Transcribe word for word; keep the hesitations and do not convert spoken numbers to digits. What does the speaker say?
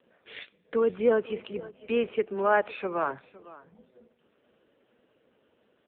Что делать, если бесит младшего?